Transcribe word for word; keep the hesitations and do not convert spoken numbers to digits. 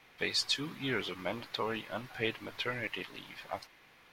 faced two years of mandatory unpaid maternity leave after